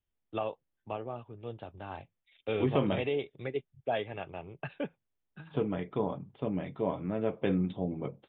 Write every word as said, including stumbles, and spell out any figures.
เราบัดว่าคุณต้นจำได้เอออุ้ยสมัย แบบไม่ได้ไม่ได้ไกลขนาดนั้น สมัยก่อนสมัยก่อนน่าจะเป็นธงแบบ